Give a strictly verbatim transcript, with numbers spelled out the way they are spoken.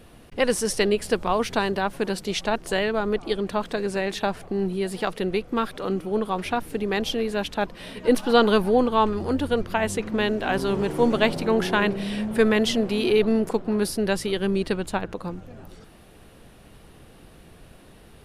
Ja, das ist der nächste Baustein dafür, dass die Stadt selber mit ihren Tochtergesellschaften hier sich auf den Weg macht und Wohnraum schafft für die Menschen in dieser Stadt. Insbesondere Wohnraum im unteren Preissegment, also mit Wohnberechtigungsschein für Menschen, die eben gucken müssen, dass sie ihre Miete bezahlt bekommen.